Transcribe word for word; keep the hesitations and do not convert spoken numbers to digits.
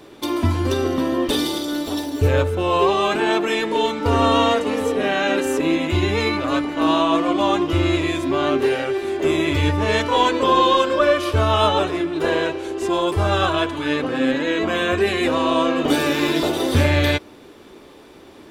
Therefore every month that is here, sing a carol on his manner. If he gone on, we shall him let, so that we may marry always.